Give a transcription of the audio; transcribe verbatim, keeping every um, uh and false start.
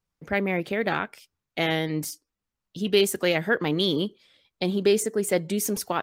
primary care doc, and he basically, I hurt my knee, and he basically said, do some squats